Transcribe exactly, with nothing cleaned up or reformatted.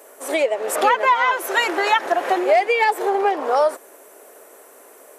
صغيرة مسكينة. هذا صغير بيقرا يا دي أصغر منه.